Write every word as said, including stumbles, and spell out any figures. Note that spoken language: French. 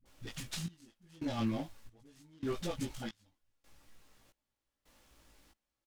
est utilisé plus généralement pour désigner l'auteur d'une trahison.